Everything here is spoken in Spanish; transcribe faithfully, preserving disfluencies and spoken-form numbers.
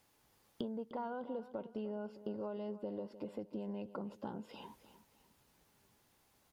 Indicados los partidos y goles de los que se tiene constancia.